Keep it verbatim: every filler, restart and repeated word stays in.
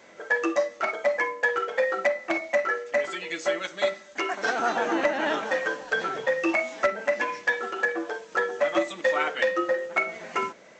You think you can sing with me? How about some clapping?